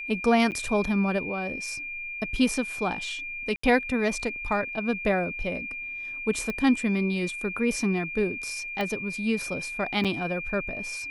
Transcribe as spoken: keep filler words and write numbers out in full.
A glance told him what it was. A piece of flesh, the characteristic part of a barrow pig, which the countrymen used for greasing their boots, as it was useless for any other purpose.